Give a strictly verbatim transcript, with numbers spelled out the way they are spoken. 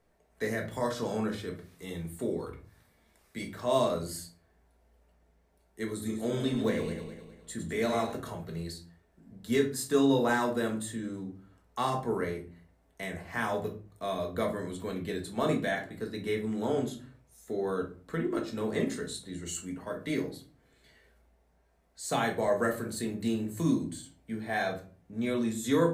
they had partial ownership in Ford because it was the only way to bail out the companies, give still allow them to operate, and how the uh, government was going to get its money back because they gave them loans for pretty much no interest. These were sweetheart deals. Sidebar referencing Dean Foods. You have nearly zero